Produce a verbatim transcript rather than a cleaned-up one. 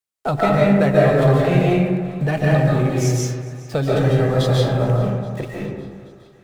Okay, okay, that is option A. That completes solution number three.